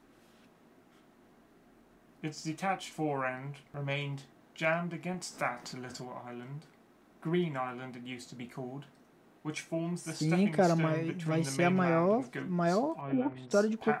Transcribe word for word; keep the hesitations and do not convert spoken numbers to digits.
Its detached fore-end remained jammed against that little island, Green Island it used to be called, which forms the Sim, stepping cara, stone between vai the ser a maior, maior história de